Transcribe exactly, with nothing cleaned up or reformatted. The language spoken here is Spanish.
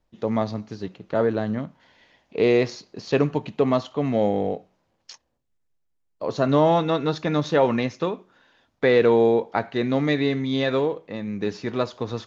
más antes de que acabe el año, es ser un poquito más como, o sea, no, no, no es que no sea honesto, pero a que no me dé miedo en decir las cosas